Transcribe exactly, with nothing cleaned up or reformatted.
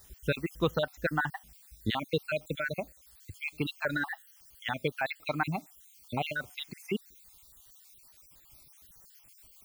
service को search करना है, यहाँ पे सर्च बार है, इसमें क्लिक करना है, यहाँ पे टाइप करना है I R C T C